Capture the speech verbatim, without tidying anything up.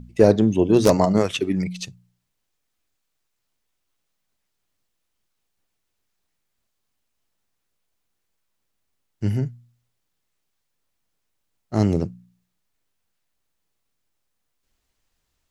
ihtiyacımız oluyor zamanı ölçebilmek için. Hı hı. Anladım.